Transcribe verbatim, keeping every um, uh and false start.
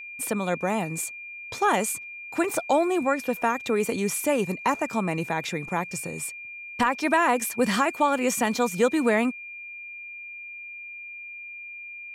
similar brands. Plus, Quince only works with factories that use safe and ethical manufacturing practices. Pack your bags with high-quality essentials you'll be wearing